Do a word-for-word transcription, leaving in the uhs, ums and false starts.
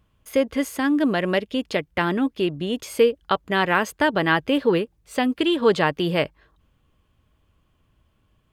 सिद्ध संगमरमर की चट्टानों के बीच से अपना रास्ता बनाते हुए संकरी हो जाती है।